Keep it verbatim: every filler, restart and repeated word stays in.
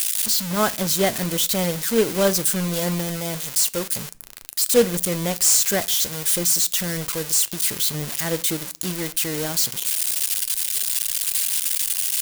not as yet understanding who it was of whom the unknown man had spoken, stood with their necks stretched and their faces turned toward the speakers in an attitude of eager curiosity.